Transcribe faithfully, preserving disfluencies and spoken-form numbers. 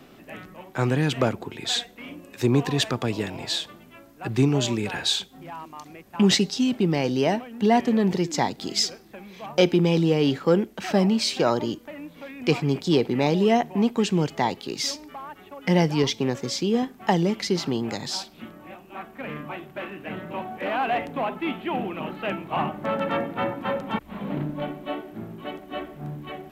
Ανδρέας Μπάρκουλης, Δημήτρης Παπαγιάννης, Ντίνος Λύρας. Μουσική επιμέλεια Πλάτων Ανδριτσάκης. Επιμέλεια ήχων Φανή Σιώρη. Τεχνική επιμέλεια Νίκος Μορτάκης. Ραδιοσκηνοθεσία Αλέξης Μίγκας.